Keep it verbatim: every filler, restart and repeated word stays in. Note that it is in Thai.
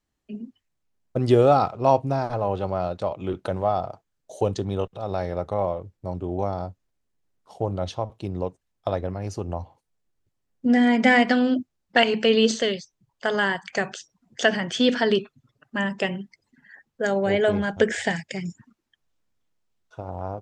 มันเยอะอะรอบหน้าเราจะมาเจาะลึกกันว่าควรจะมีรสอะไรแล้วก็ลองดูว่าคนนะชอบกินรสอะไรกันมากที่สุดเนาะได้ได้ต้องไปไปรีเสิร์ชตลาดกับสถานที่ผลิตมากันเราไว้โอเคเรามาครับปรึกษากันครับ